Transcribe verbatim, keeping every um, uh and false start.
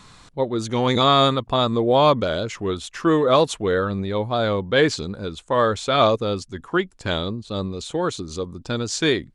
What was going on upon the Wabash was true elsewhere in the Ohio Basin as far south as the creek towns on the sources of the Tennessee.